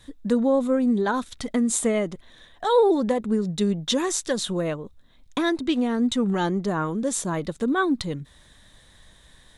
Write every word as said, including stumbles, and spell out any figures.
The Wolverine laughed and said, "Oh, that will do just as well," and began to run down the side of the mountain.